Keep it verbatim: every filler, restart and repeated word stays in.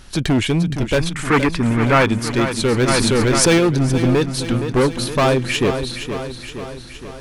Constitution, the best frigate in the United States service, sailed into the midst of Broke's five ships.